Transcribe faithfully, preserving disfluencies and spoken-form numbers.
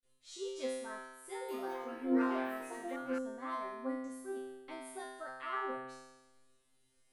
She just laughed silly like when her mother asked what was the matter, went to sleep, and slept for hours.